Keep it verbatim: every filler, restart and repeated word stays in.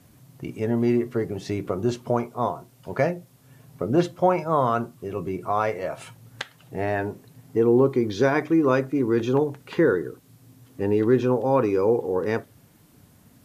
the intermediate frequency from this point on, okay? From this point on, it'll be I F. And it'll look exactly like the original carrier and the original audio or amp